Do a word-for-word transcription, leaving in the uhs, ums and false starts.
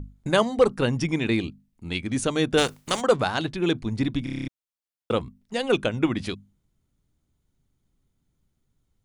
Number ക്രഞ്ചിങ്ങിനിടയിൽ നികുതി സമയത്ത് നമ്മുടെ വാലറ്റുകളെ പുഞ്ചിരിപ്പിക്കുന്ന ഞങ്ങൾ കണ്ടുപിടിച്ചു.